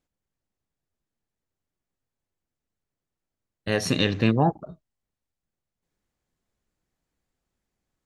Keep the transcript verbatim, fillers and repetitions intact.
É assim, ele tem vontade.